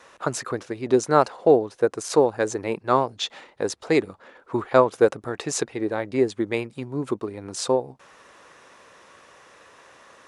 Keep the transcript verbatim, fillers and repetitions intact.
Consequently, he does not hold that the soul has innate knowledge, as Plato, who held that the participated ideas remain immovably in the soul.